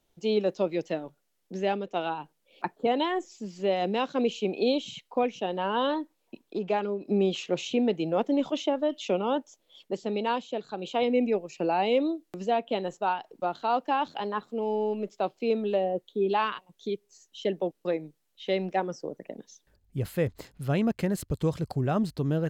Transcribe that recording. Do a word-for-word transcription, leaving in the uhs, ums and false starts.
לטוב יותר. זה המטרה. הכנס זה מאה וחמישים איש כל שנה, הגענו מ-שלושים מדינות אני חושבת, שונות, לסמינר של חמישה ימים בירושלים, וזה הכנס, ואחר כך אנחנו מצטרפים לקהילה ענקית של בוגרים, שהם גם עשו את הכנס. יפה, והאם הכנס פתוח לכולם? זאת אומרת,